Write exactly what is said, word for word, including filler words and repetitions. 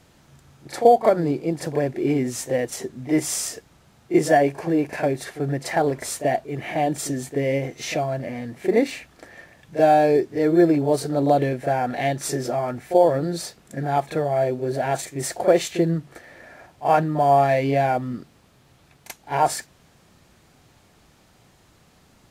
talk on the interweb is that this is a clear coat for metallics that enhances their shine and finish, though there really wasn't a lot of um, answers on forums. And after I was asked this question on my um, Ask